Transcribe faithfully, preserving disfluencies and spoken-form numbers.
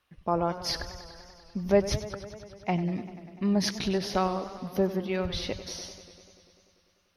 Polotsk, Vitebsk and Musclusa-Vivarousas.